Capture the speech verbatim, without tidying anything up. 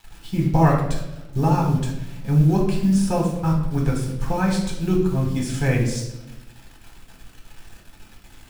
He barked loud and woke himself up with a surprised look on his face.